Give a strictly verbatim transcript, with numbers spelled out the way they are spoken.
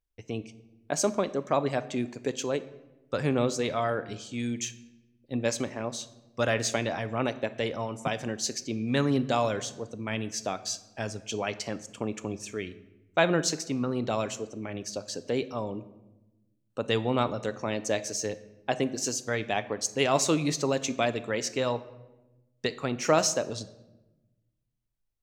I think at some point they'll probably have to capitulate, but who knows, they are a huge investment house. But I just find it ironic that they own five hundred sixty million dollars worth of mining stocks as of July tenth, twenty twenty-three. five hundred sixty million dollars worth of mining stocks that they own, but they will not let their clients access it. I think this is very backwards. They also used to let you buy the Grayscale Bitcoin Trust that was